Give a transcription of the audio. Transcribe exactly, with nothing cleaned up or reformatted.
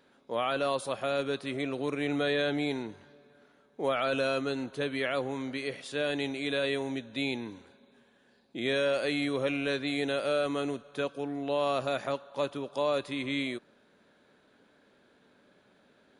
وعلى صحابته الغر الميامين وعلى من تبعهم بإحسان إلى يوم الدين. يا أيها الذين آمنوا اتقوا الله حق تقاته